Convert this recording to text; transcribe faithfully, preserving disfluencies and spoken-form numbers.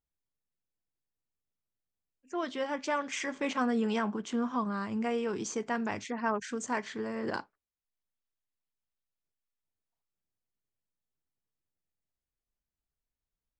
可是我觉得他这样吃非常的营养不均衡啊，应该也有一些蛋白质，还有蔬菜之类的。